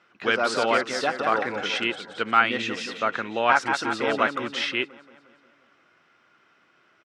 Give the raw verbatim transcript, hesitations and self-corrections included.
Websites, fucking shit, domains, fucking licenses, all that good shit.